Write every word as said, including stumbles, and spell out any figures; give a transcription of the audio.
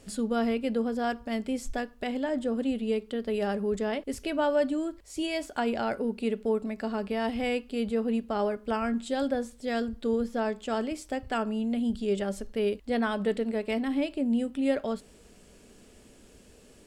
सूबा है कि दो हज़ार पैंतीस तक पहला जौहरी रिएक्टर तैयार हो जाए। इसके बावजूद C S I R O की रिपोर्ट में कहा गया है कि जौहरी पावर प्लांट जल्द अज जल्द दो हज़ार चालीस तक तामीर नहीं किए जा सकते। जनाब डटन का कहना है कि न्यूक्लियर और